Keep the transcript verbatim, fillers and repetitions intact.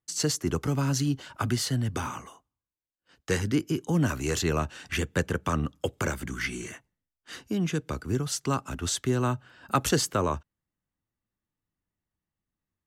z cesty doprovází, aby se nebálo. Tehdy i ona věřila, že Petr Pan opravdu žije. Jenže pak vyrostla a dospěla a přestala